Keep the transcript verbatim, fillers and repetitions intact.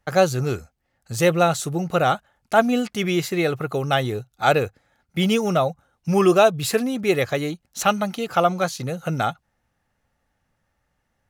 रागा जोङो जेब्ला सुबुंफोरा तामिल टिभि सिरियेलफोरखौ नायो आरो बिनि उनाव मुलुगआ बिसोरनि बेरेखायै सानथांखि खालामगासिनो होन्ना।